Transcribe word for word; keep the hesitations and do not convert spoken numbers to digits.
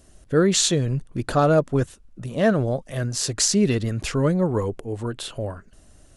Very soon, we caught up with the animal and succeeded in throwing a rope over its horn.